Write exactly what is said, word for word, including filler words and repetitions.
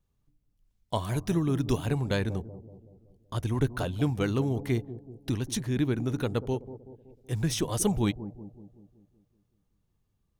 ആഴത്തിലുള്ള ഒരു ദ്വാരമുണ്ടായിരുന്നു. അതിലൂടെ കല്ലും വെള്ളവും ഒക്കെ തിളച്ചു കേറി വരുന്നത് കണ്ടപ്പോ എന്റെ ശ്വാസം പോയി.